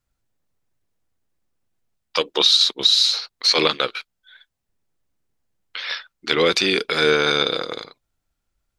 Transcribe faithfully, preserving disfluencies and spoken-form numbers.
طب بص بص صلى على النبي. دلوقتي آه